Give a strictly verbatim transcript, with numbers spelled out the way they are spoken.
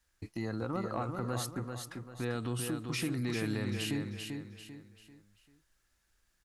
yerler var. Arkadaşlık veya dostluk bu şekilde ilerleyen bir şey.